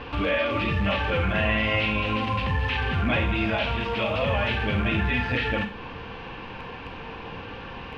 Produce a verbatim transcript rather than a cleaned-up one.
Well, it's not for me. Maybe that's just got away from me to set them.